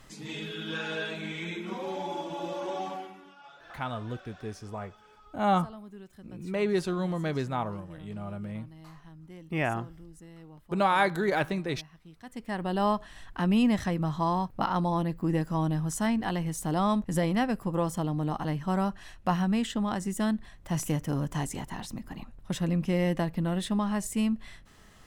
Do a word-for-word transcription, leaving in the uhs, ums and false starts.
Kind of looked at this as like, oh, maybe it's a rumor, maybe it's not a rumor. You know what I mean? Yeah. But no, I agree. I think they sh- حقیقت کربلا امین خیمه ها و امان کودکان حسین علیه السلام زینب کبری سلام الله علیها را به همه شما عزیزان تسلیت و تعزیت عرض می‌کنیم. خوشحالیم که در کنار شما هستیم.